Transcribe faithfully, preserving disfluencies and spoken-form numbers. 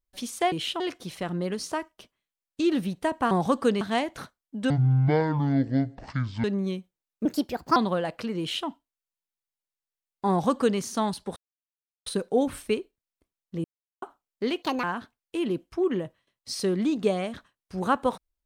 ficelle et châle qui fermait le sac, il vit apparemment reconnaître de malheureux prisonniers qui purent prendre la clé des champs. En reconnaissance pour ce haut fait, les oies, les canards et les poules se liguèrent pour apporter